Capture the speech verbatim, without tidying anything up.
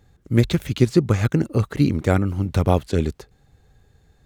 مےٚ چھےٚ فکر ز بہٕ ہیکہٕ نہٕ ٲخری امتحانن ہنٛد دباو ژٲلِتھ ۔